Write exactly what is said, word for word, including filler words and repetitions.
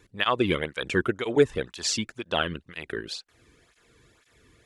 Now the young inventor could go with him to seek the diamond makers.